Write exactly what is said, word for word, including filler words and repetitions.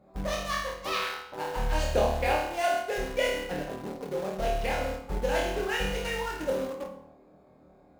Don't count me out just yet. I'm a group of the one like Karen. That I can do anything I want to the